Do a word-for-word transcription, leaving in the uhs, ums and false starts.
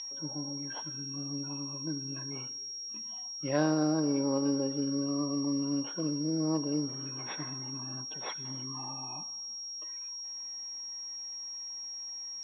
يا أيها الذين آمنوا صلوا عليه وسلموا تسليما